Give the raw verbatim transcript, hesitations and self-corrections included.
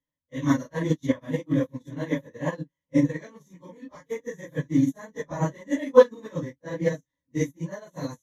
El mandatario chiapaneco y la funcionaria federal entregaron cinco mil paquetes de fertilizante para atender el buen número de hectáreas destinadas a la